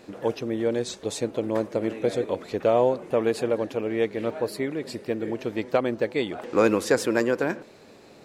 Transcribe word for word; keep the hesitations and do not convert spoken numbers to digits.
ocho millones doscientos noventa mil pesos objetados, establece la Contraloría que no es posible, existiendo muchos dictámenes de aquello. Lo denuncié hace un año atrás.